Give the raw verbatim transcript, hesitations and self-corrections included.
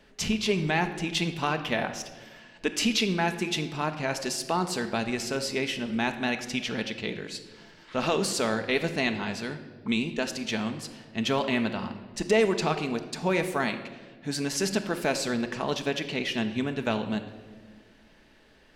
Teaching Math Teaching Podcast. The Teaching Math Teaching Podcast is sponsored by the Association of Mathematics Teacher Educators. The hosts are Ava Thanheiser, me, Dusty Jones, and Joel Amidon. Today we're talking with Toya Frank, who's an assistant professor in the College of Education and Human Development